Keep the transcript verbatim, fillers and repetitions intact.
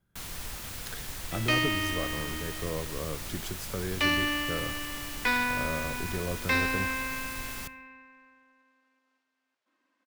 A byla to výzva, no, jako při představě, že bych uh, udělal tenhle ten